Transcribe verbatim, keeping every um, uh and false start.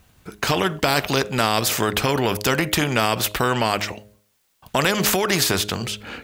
colored backlit knobs for a total of thirty-two knobs per module. On M forty systems,